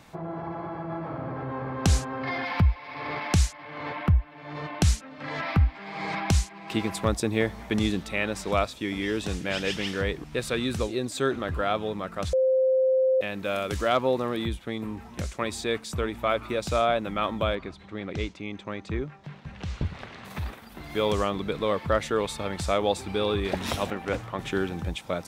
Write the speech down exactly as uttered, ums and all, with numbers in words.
Keegan Swenson here. Been using Tannus the last few years, and man, they've been great. Yes, I use the insert in my gravel and my cross. And uh, the gravel normally use between you know, twenty-six, thirty-five P S I, and the mountain bike is between like eighteen, twenty-two. Be able to run a little bit lower pressure, while still having sidewall stability and helping prevent punctures and pinch flats.